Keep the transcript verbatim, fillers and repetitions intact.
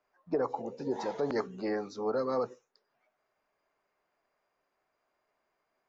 Akigera ku butegetsi yatangiye kugenzura ba bategetsi